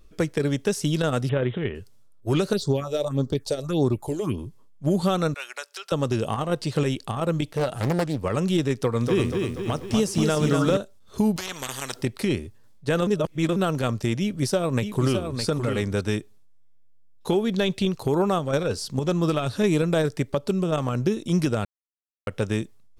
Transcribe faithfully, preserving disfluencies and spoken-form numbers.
தெரிவித்த சீன அதிகாரிகள் உலக சுகாதார அமைப்பை சார்ந்த ஒரு குழு வூஹான் என்ற இடத்தில் தமது ஆராய்ச்சிகளை ஆரம்பிக்க அனுமதி வழங்கியதை தொடர்ந்து மத்திய சீனாவில் உள்ள ஹூபே மாகாணத்திற்கு ஜனவரி இருபத்தி நான்காம் தேதி விசாரணை குழு சென்றடைந்தது. கோவிட் நைன்டீன் கொரோனா வைரஸ் முதன் முதலாக இரண்டாயிரத்தி பத்தொன்பதாம் ஆண்டு இங்குதான் பட்டது.